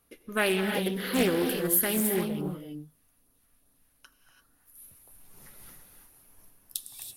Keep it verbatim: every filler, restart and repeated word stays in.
Rain in hail the same morning.